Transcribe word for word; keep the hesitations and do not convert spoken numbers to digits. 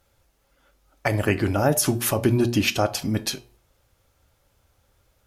Ein Regionalzug verbindet die Stadt mit